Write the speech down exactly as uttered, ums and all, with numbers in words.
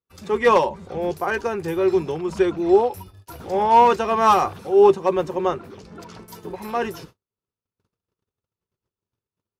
저기요. 어 빨간 대갈군 너무 세고. 어 잠깐만. 오 잠깐만 잠깐만. 좀 한 마리 주